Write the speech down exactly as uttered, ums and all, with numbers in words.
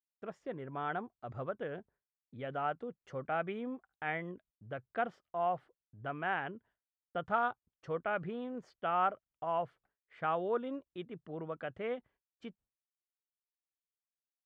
चित्रस्य निर्माणम् अभवत् यदा तु छोटा भीम् and the curse of the man तथा छोटा भीम् स्टार् आफ् शाओलिन् इति पूर्वकथे चित्